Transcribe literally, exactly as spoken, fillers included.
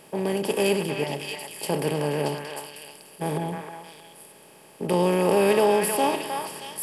Onlarınki ev gibi çadırları. Hı hı. Doğru, öyle olsa